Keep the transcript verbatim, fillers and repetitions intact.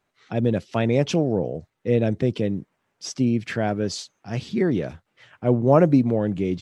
I'm in a financial role and I'm thinking, Steve, Travis, I hear you. I want to be more engaged